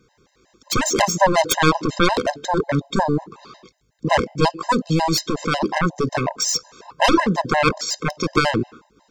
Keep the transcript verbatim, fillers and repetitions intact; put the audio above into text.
Just as they were trying to fly a two and two, then they could use to fly out the dogs. One of the dogs spotted them.